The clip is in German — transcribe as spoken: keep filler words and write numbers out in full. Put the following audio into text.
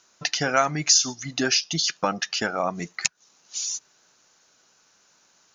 Keramik sowie der Stichbandkeramik.